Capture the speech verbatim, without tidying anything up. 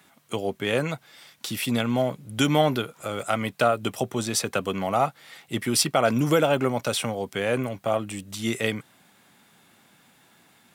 européenne qui finalement demande euh, à Meta de proposer cet abonnement-là. Et puis aussi par la nouvelle réglementation européenne, on parle du D M